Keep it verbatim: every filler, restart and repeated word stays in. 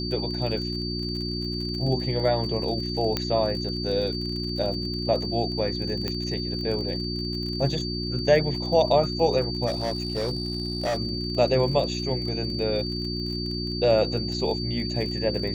that were kind of walking around on all four sides of the um, like the walkways within this particular building. I just they were quite. I thought they were quite hard to kill. Um, like they were much stronger than the uh, than the sort of mutated enemies